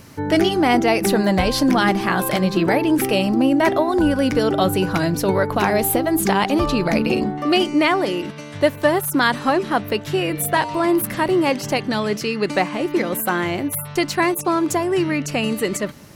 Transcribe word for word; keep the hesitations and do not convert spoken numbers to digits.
The new mandates from the Nationwide House Energy Rating Scheme mean that all newly built Aussie homes will require a seven-star energy rating. Meet Nelly, the first smart home hub for kids that blends cutting-edge technology with behavioural science to transform daily routines into